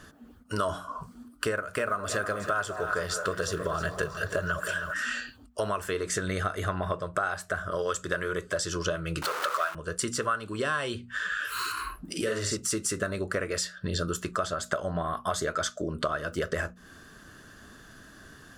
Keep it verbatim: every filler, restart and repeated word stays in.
No, ker- kerran mä siellä kävin pääsykokeissa, totesin vaan, että, että en ole omalla fiiliksellä niin ihan, ihan mahdoton päästä. Olisi pitänyt yrittää siis useamminkin totta kai, mutta sitten se vaan niin kuin jäi. Ja sitten sit sitä niin kuin kerkesi niin sanotusti kasaa sitä omaa asiakaskuntaa ja, ja tehdä